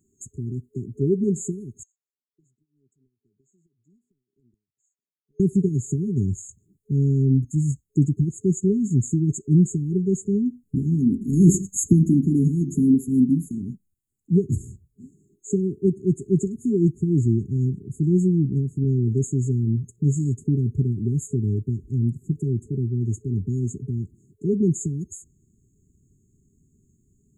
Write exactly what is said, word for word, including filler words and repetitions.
product that Goldman Sachs is going to market. This is a DeFi index. I don't know if you guys saw this. Um, did, you, did you catch this news and see what's inside of this thing? Yeah, I was squinting pretty hard trying to find DeFi. Yeah. So it, it's it's actually really crazy. Uh, for those of you who aren't familiar, this is um this is a tweet I put out yesterday, but um the crypto Twitter world has been a buzz about Goldman Sachs